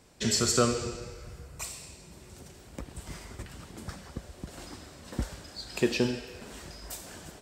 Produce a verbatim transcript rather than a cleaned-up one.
system. Kitchen.